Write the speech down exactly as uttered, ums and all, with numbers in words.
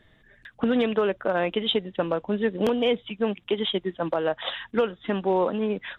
구조님도 geze shedu zambal kunzu ngone sigum geze shedu zambal lol sembo ani